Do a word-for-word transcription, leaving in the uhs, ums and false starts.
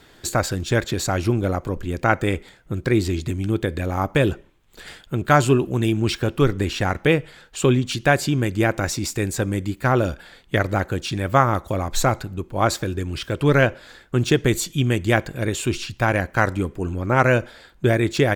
ăsta să încerce să ajungă la proprietate în treizeci de minute de la apel. În cazul unei mușcături de șarpe, solicitați imediat asistență medicală, iar dacă cineva a colapsat după o astfel de mușcătură, începeți imediat resuscitarea cardiopulmonară, deoarece